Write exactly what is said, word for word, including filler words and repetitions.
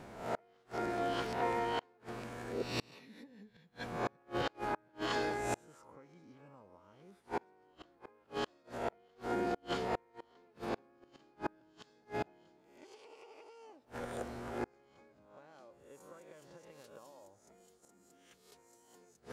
Wow, it's like I'm touching a doll.